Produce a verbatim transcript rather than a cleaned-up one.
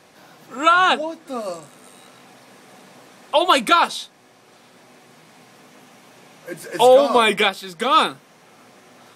Run! What the? Oh my gosh! It's, it's oh gone. my gosh, it's gone!